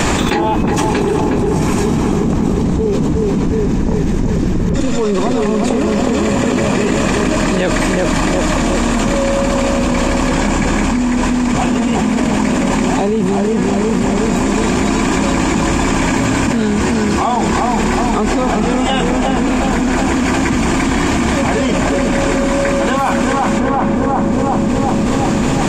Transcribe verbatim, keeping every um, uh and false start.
Нет, нет, нет. Оливия, Оливия, Оливия. Ау, ау, ау. Encore, encore. Allez, allez, allez, allez, allez, allez, allez.